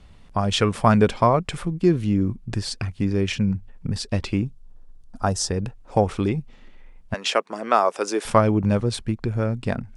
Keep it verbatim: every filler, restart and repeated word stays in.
"I shall find it hard to forgive you this accusation, Miss Etty," I said haughtily, and shut my mouth as if I would never speak to her again.